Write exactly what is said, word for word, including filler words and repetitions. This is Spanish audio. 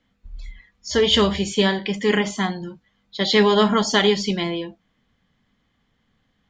Soy yo, oficial, que estoy rezando. Ya llevo dos rosarios y medio.